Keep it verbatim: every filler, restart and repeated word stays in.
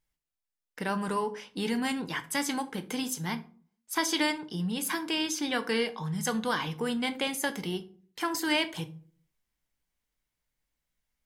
그러므로 이름은 약자 지목 배틀이지만 사실은 이미 상대의 실력을 어느 정도 알고 있는 댄서들이 평소에 배